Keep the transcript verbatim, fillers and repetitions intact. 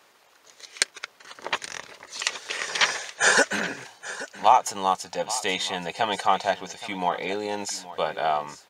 Lots and lots of devastation. They come in contact with a few more aliens, but um,